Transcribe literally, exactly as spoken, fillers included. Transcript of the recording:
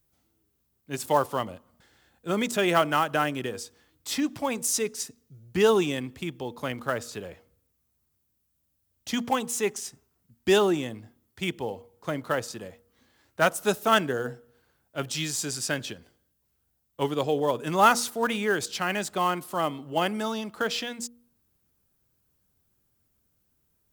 It's far from it. Let me tell you how not dying it is. two point six billion people claim Christ today. two point six billion people claim Christ today. That's the thunder of Jesus' ascension over the whole world. In the last forty years, China's gone from one million Christians